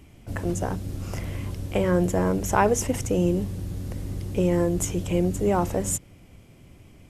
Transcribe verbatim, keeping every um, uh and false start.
comes up. And um, so I was fifteen, and he came to the office.